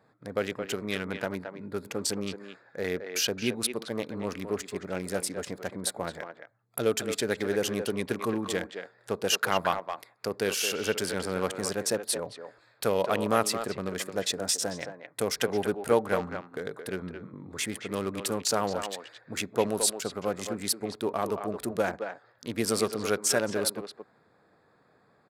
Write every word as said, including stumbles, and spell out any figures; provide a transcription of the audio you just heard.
najbardziej kluczowymi elementami dotyczącymi przebiegu spotkania i możliwości jego realizacji właśnie w takim składzie. Ale oczywiście takie wydarzenie to nie tylko ludzie, to też kawa, to też rzeczy związane właśnie z recepcją, to animacje, które będą wyświetlać się na scenie, to szczegółowy program, który musi mieć pewną logiczną całość, musi pomóc przeprowadzić ludzi z punktu A do punktu B. I wiedząc o tym, że celem tego spotkania